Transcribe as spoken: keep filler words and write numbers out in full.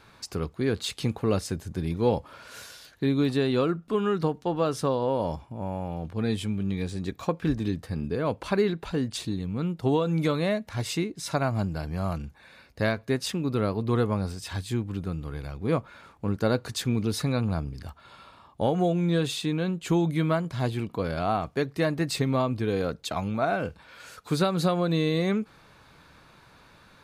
들었고요. 치킨 콜라 세트 드리고 그리고 이제 열 분을 더 뽑아서 어, 보내주신 분 중에서 이제 커피를 드릴 텐데요. 팔일팔칠 님은 도원경의 다시 사랑한다면 대학 때 친구들하고 노래방에서 자주 부르던 노래라고요. 오늘따라 그 친구들 생각납니다. 어몽여 씨는 조규만 다 줄 거야. 백디한테 제 마음 드려요. 정말. 구삼삼오 님